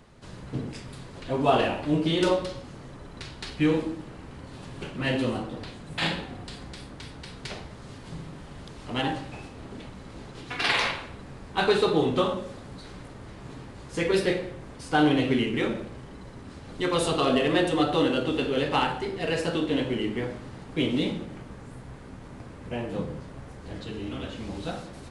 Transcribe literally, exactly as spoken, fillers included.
è uguale a un chilo più mezzo mattone. Va bene? A questo punto, se queste stanno in equilibrio, io posso togliere mezzo mattone da tutte e due le parti e resta tutto in equilibrio. Quindi prendo il cancellino, la cimosa,